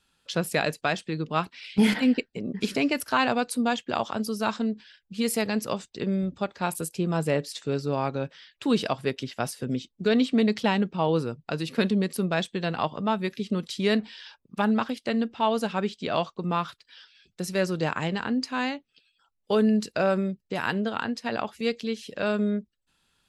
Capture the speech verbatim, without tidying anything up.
hast ja als Beispiel gebracht. Ich denke, ich denke jetzt gerade aber zum Beispiel auch an so Sachen, hier ist ja ganz oft im Podcast das Thema Selbstfürsorge. Tue ich auch wirklich was für mich? Gönne ich mir eine kleine Pause? Also ich könnte mir zum Beispiel dann auch immer wirklich notieren, wann mache ich denn eine Pause? Habe ich die auch gemacht? Das wäre so der eine Anteil. Und ähm, der andere Anteil auch wirklich, ähm,